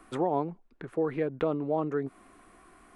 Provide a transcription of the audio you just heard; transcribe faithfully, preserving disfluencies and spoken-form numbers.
was wrong before he had done wandering.